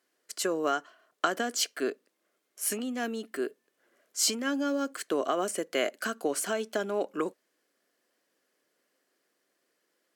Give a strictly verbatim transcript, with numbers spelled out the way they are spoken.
区長は足立区、杉並区、品川区と合わせて過去最多のろく